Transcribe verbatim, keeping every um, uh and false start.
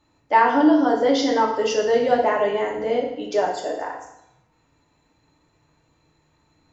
در حال حاضر شناخته شده یا در آینده ایجاد شده است.